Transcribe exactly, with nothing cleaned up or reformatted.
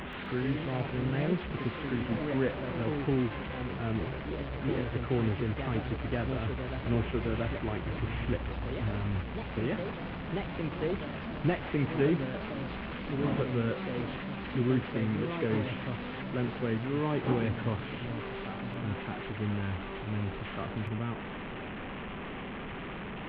screws rather than nails, because screws will grip, they'll pull um, the corners in tighter together, and also they're less likely to slip. Um, so yeah. Next thing to do. Next thing to do. We'll put the the roofing which goes lengthways right the way across and attaches in there, and then we can start thinking about